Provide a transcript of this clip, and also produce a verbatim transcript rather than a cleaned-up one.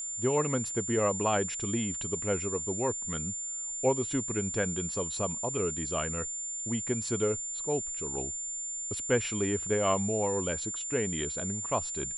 the ornaments that we are obliged to leave to the pleasure of the workman, or the superintendence of some other designer, we consider sculptural, especially if they are more or less extraneous and encrusted.